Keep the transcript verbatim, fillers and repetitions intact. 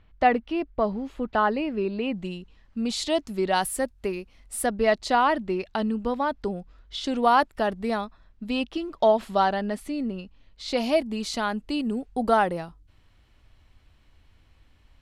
ਤੜਕੇ ਪਹੁ ਫੁਟਾਲੇ ਵੇਲੇ ਦੀ ਮਿਸ਼ਰਤ ਵਿਰਾਸਤ ਤੇ ਸੱਭਿਆਚਾਰ ਦੇ ਅਨੁਭਵਾਂ ਤੋਂ ਸ਼ੁਰੂਆਤ ਕਰਦਿਆਂ ਵੇਕਿੰਗ ਆਫ਼ ਵਾਰਾਣਸੀ ਨੇ ਸ਼ਹਿਰ ਦੀ ਸ਼ਾਂਤੀ ਨੂੰ ਉਘਾੜਿਆ।